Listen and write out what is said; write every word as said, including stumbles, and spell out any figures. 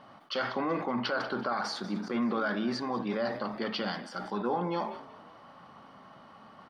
C'è comunque un certo tasso di pendolarismo diretto a Piacenza, Codogno